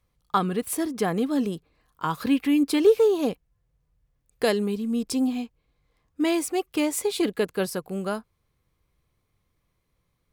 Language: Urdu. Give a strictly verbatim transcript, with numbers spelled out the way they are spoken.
امرتسر جانے والی آخری ٹرین چلی گئی ہے۔ کل میری میٹنگ ہے، میں اس میں کیسے شرکت کر سکوں گا؟